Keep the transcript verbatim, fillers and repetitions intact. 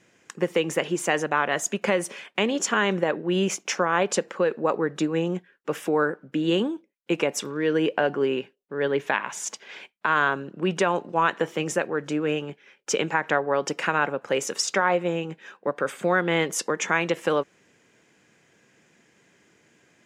the things that he says about us, because anytime that we try to put what we're doing before being, it gets really ugly really fast. Um, we don't want the things that we're doing to impact our world to come out of a place of striving or performance or trying to fill a